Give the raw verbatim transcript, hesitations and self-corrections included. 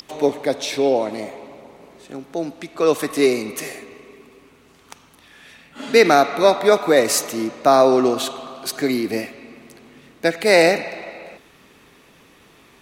Porcaccione, sei un po' un piccolo fetente. Beh, ma proprio a questi Paolo scrive, perché